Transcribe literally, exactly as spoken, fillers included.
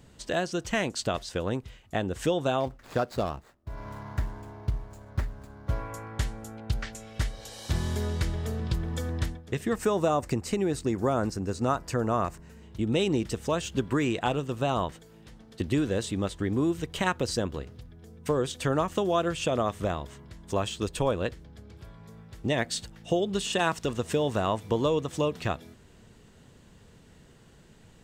as the tank stops filling and the fill valve shuts off. If your fill valve continuously runs and does not turn off, you may need to flush debris out of the valve. To do this, you must remove the cap assembly. First, turn off the water shutoff valve. Flush the toilet. Next, hold the shaft of the fill valve below the float cup.